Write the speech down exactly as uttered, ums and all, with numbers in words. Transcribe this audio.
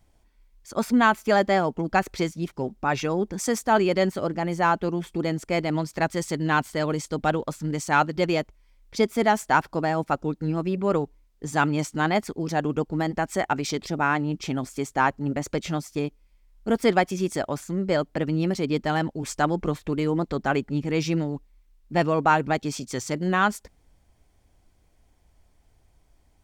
Z osmnáctiletého kluka s přezdívkou Pažout se stal jeden z organizátorů studentské demonstrace sedmnáctého listopadu osmdesát devět, předseda stávkového fakultního výboru, zaměstnanec Úřadu dokumentace a vyšetřování činnosti státní bezpečnosti. V roce dva tisíce osm byl prvním ředitelem Ústavu pro studium totalitních režimů. Ve volbách dva tisíce sedmnáct